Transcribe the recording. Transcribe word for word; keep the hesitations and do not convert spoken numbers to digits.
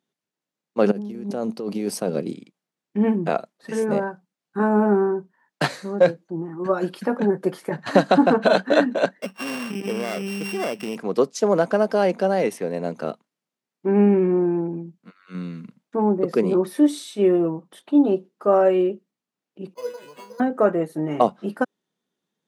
まあ、だから牛タンと牛下がりうん、がですね。それはああ、そうですね。うわ、行きたくなってきた。で、まあ、寿司も焼肉もどっちもなかなか行かないですよね、なんか。うーん。ううん。そうですね、特にお寿司を月にいっかい行くか行かないかですね。あ。いか